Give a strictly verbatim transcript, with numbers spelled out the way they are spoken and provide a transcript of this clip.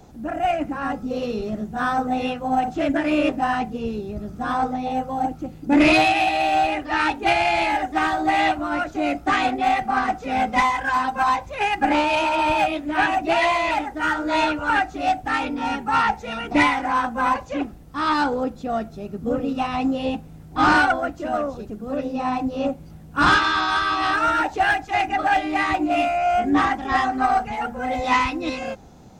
Бригадір, заливочі, бригадір, заливочі, бригадір, заливочі, та й не бачи, де робочі. Бригадір, заливочі, та й не бачи, де робочі. А у чочек бур'яні, а у чочек бур'яні, а у чочек бур'яні, на травноги бур'яні.